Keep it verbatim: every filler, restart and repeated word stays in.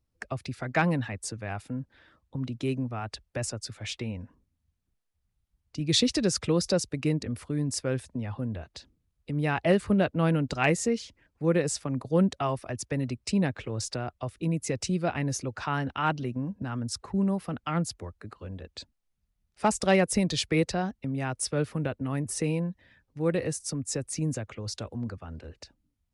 auf die Vergangenheit zu werfen, um die Gegenwart besser zu verstehen. Die Geschichte des Klosters beginnt im frühen zwölften Jahrhundert. Im Jahr elfhundertneununddreißig wurde es von Grund auf als Benediktinerkloster auf Initiative eines lokalen Adligen namens Kuno von Arnsburg gegründet. Fast drei Jahrzehnte später, im Jahr zwölfhundertneunzehn, wurde es zum Zisterzienserkloster umgewandelt.